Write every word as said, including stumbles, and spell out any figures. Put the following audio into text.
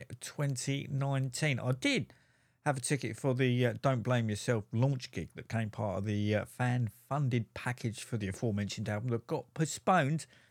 twenty nineteen. I did have a ticket for the uh, Don't Blame Yourself launch gig that came part of the uh, fan-funded package for the aforementioned album that got postponed